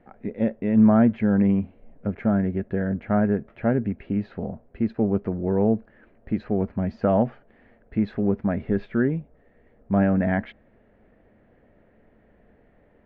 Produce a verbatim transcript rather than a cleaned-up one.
in my journey of trying to get there and try to try to be peaceful, peaceful with the world, peaceful with myself, peaceful with my history, my own actions.